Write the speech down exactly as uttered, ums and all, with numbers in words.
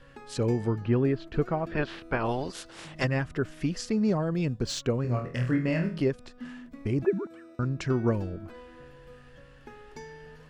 So Virgilius took off his spells, and after feasting the army and bestowing on every man a gift, bade them return to Rome.